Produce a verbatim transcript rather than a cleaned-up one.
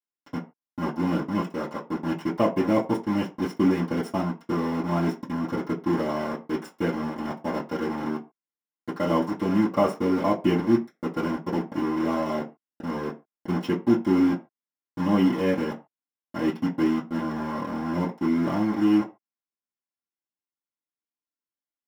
nu, nu știu dacă a fost nici etape, dar a fost un meci destul de interesant, mai ales prin încărcătura externă în afara terenului pe care a avut-o. Newcastle a pierdut pe teren propriu la uh, începutul noii ere a echipei în uh, nordul Angliei.